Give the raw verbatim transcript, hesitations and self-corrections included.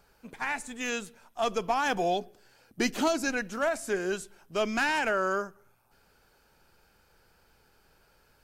passages of the Bible because it addresses the matter